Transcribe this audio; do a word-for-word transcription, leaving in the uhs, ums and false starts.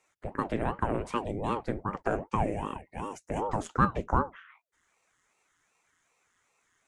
que continúa con un seguimiento importante de este endoscópico